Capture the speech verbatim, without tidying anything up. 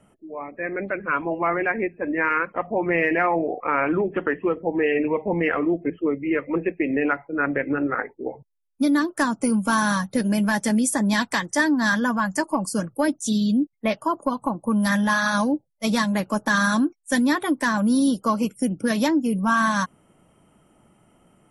ว่าแต่มันปัญหามองว่าเวลาเฮ็ดสัญญากับพ่อแม่แล้วอ่าลูกจะไปช่วยพ่อแม่หรือว่าพ่อแม่เอาลูกไปช่วยเวียกมันจะเป็นในลักษณะแบบนั้นหลายตัวยะนางกล่าวเติมว่าถึงแม้ว่าจะมีสัญญาการจ้างงานระหว่างเจ้าของสวนกล้วยจีนและครอบครัวของคนงานลาวแต่อย่างใดก็ตามสัญญาดังกล่าวนี้ก็เฮ็ดขึ้นเพื่อยั่งยืนว่า